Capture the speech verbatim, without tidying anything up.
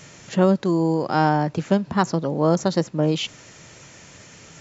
travel to uh different parts of the world such as malaysia